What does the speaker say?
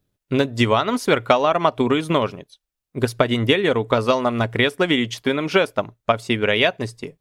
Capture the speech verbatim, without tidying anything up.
Над диваном сверкала арматура из ножниц. Господин Деллер указал нам на кресло величественным жестом, по всей вероятности,